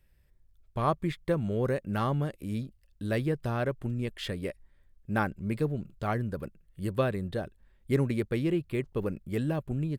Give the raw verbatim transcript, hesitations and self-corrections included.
பாபிஷ்ட மோர நாம எய் லய தார புண்ய க்ஷய. நான் மிகவும் தாழ்ந்தவன் எவ்வாறென்றால் என்னுடைய பெயரைக் கேட்பவன் எல்லா புண்ணியச்